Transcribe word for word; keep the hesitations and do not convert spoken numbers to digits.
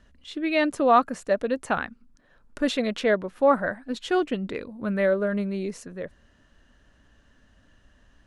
She began to walk a step at a time, pushing a chair before her, as children do when they are learning the use of their feet.